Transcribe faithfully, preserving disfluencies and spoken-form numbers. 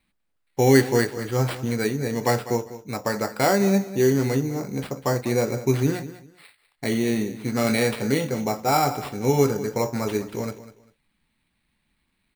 Foi, foi, foi churrasquinho daí, daí meu pai ficou na parte da carne, né? E eu e minha mãe na- nessa parte aí da, da cozinha. Aí fiz maionese também, então batata, cenoura, daí coloca uma azeitona